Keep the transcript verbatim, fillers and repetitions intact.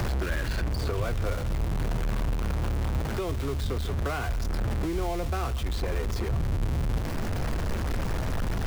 Stress, so I've heard. Don't look so surprised. We know all about you, Sir Ezio.